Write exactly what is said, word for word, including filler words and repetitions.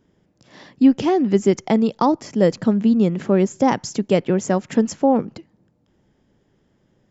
You can visit any outlet convenient for your steps to get yourself transformed.